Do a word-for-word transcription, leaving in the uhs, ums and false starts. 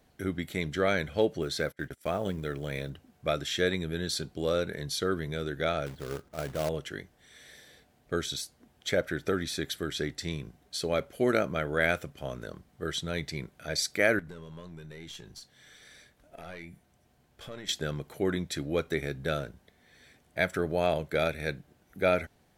who became dry and hopeless after defiling their land by the shedding of innocent blood and serving other gods, or idolatry. Verses chapter thirty-six, verse eighteen. So I poured out my wrath upon them. Verse nineteen. I scattered them among the nations. I punished them according to what they had done. After a while, God had God